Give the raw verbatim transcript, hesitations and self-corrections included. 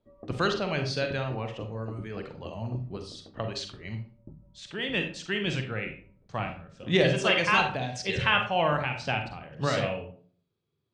The first time I sat down and watched a horror movie like alone was probably Scream. Scream is, Scream is a great primer film. Yeah, it's, it's like, like it's half, not that scary. It's half horror, half satire. Right. So